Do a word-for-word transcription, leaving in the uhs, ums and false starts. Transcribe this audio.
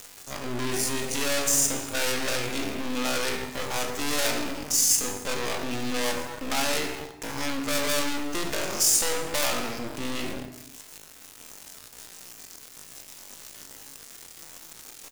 Kondisi dia sekali lagi menarik perhatian setelah menguap naik lantaran tidak sopan di